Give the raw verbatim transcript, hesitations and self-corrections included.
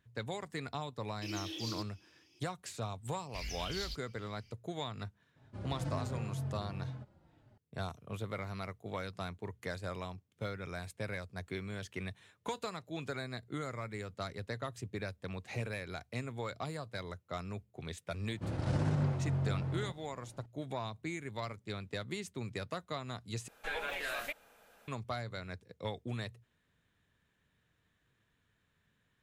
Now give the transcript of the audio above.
The Wortin autolainaa, kun on jaksaa valvoa. Yökyöpeli laittoi kuvan omasta asunnostaan. Ja on sen verran hämärä kuva, jotain purkkeja siellä on pöydällä ja stereot näkyy myöskin. Kotona kuuntelen yöradiota ja te kaksi pidätte mut hereillä. En voi ajatellakaan nukkumista nyt. Sitten on yövuorosta kuvaa, piirivartiointia viisi tuntia takana ja sitten on päiväunet unet.